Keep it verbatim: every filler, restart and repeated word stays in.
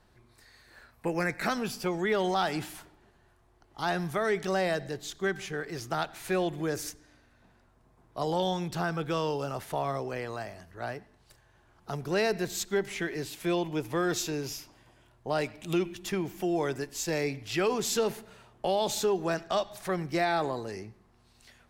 But when it comes to real life, I am very glad that Scripture is not filled with a long time ago in a faraway land, right? I'm glad that Scripture is filled with verses like Luke two four that say, Joseph also went up from Galilee,